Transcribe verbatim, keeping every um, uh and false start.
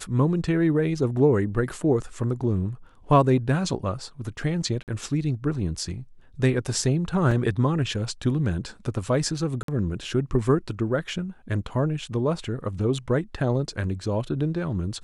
momentary rays of glory break forth from the gloom. While they dazzle us with a transient and fleeting brilliancy, they at the same time admonish us to lament that the vices of government should pervert the direction and tarnish the luster of those bright talents and exalted endowments